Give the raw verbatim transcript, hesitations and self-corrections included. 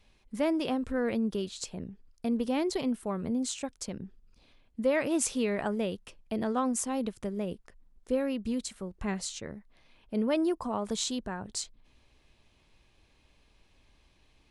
Then the emperor engaged him, and began to inform and instruct him. There is here a lake, and alongside of the lake, very beautiful pasture. And when you call the sheep out,